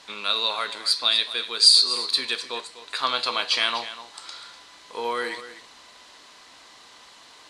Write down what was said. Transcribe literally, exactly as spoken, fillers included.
and a little hard to explain. If it was a little too difficult, comment on my channel, or